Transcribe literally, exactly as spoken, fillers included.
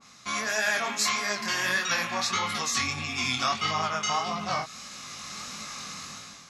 Quiero siete leguas los dos y una para para.